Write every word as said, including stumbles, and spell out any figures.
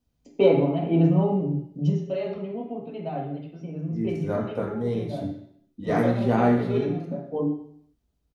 pegam, né? Eles não desprezam nenhuma oportunidade, né? Tipo assim, eles não desperdiçam nenhuma oportunidade. Exatamente. E Isso aí já a acontece comigo muito, gente, cara.